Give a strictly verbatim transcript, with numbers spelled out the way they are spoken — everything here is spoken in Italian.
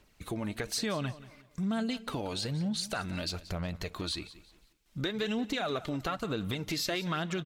di comunicazione, ma le cose non stanno esattamente così. Benvenuti alla puntata del ventisei maggio